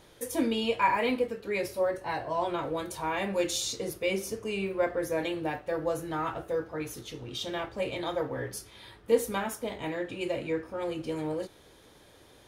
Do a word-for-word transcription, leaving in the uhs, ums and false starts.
To me, I, I didn't get the Three of Swords at all, not one time, which is basically representing that there was not a third-party situation at play. In other words, this masculine energy that you're currently dealing with,